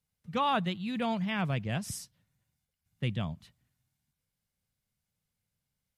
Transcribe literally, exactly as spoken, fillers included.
God that you don't have, I guess. They don't.